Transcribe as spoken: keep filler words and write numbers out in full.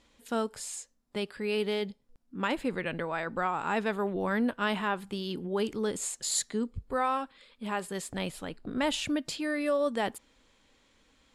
Folks, they created my favorite underwire bra I've ever worn. I have the weightless scoop bra. It has this nice like mesh material that's